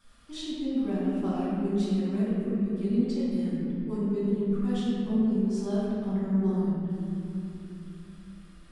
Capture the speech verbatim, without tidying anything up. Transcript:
She had been gratified when she had read it from beginning to end. One vivid impression only was left on her mind.